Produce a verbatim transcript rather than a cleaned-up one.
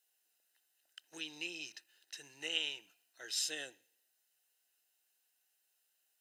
We need to name our sin.